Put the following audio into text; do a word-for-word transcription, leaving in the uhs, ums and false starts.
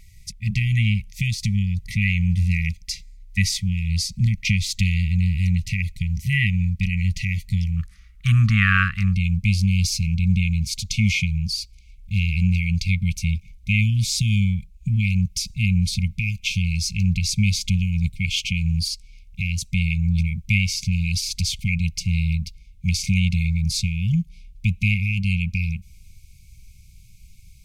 Adani, first of all, claimed that this was not just uh, an, an attack on them, but an attack on India, Indian business, and Indian institutions uh, and their integrity. They also went in sort of batches and dismissed all of the questions as being, you know, baseless, discredited, misleading, and so on. But they added about